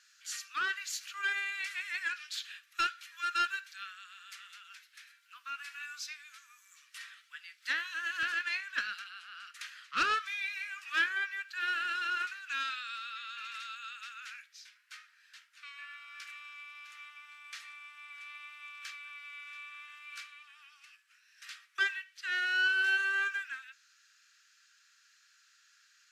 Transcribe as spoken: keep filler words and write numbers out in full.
It's mighty strange, but without a doubt, nobody knows you when you're down and out. I mean, when you're down and out. When you're down and out.